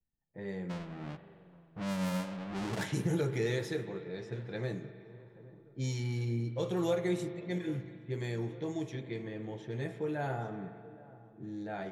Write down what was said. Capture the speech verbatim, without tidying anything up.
Eh, me imagino lo que debe ser, porque debe ser tremendo. Y otro lugar que visité que me, que me gustó mucho y que me emocioné fue la, la